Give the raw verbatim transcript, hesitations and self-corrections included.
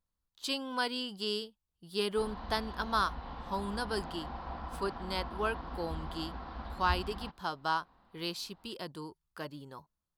ꯆꯤꯡ ꯃꯔꯤꯒꯤ ꯌꯦꯔꯨꯝ ꯇꯟ ꯑꯃ ꯍꯧꯅꯕꯒꯤ ꯐꯨꯗ ꯅꯦꯠꯋꯥꯔꯛ ꯀꯣꯝꯒꯤ ꯈ꯭ꯋꯥꯏꯗꯒꯤ ꯐꯕ ꯔꯦꯁꯤꯄꯤ ꯑꯗꯨ ꯀꯔꯤꯅꯣ